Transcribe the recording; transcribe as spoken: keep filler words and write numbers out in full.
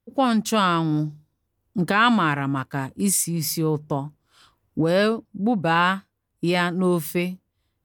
akwụkwọ nchụanwụ nke a maara maka isi ísì ụtọ wee gbubaa ya n'ofe